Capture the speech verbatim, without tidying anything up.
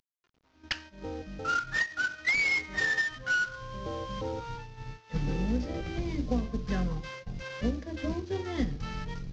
上手ね、コアコちゃん。本当上手ね。